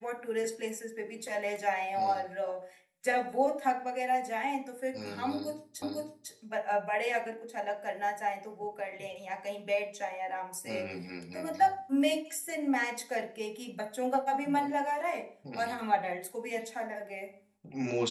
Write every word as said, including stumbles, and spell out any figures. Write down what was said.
वो tourist places पे भी चले जाएं, हम्म और जब वो थक वगैरह जाएं तो फिर हम्म हम हम्म कुछ हम्म कुछ ब- बड़े अगर कुछ अलग करना चाहें तो वो कर लें, या कहीं बैठ जाएं आराम से। हम्म हम्म तो हम्म मतलब मिक्स एंड मैच करके कि बच्चों का भी मन लगा रहे और हम्म हम अडल्ट्स को भी अच्छा लगे।